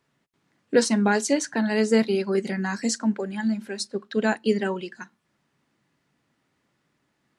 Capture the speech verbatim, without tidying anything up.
Los embalses, canales de riego y drenajes componían la infraestructura hidráulica.